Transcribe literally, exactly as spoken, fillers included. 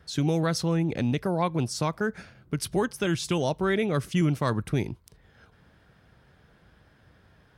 sumo wrestling, and Nicaraguan soccer, but sports that are still operating are few and far between.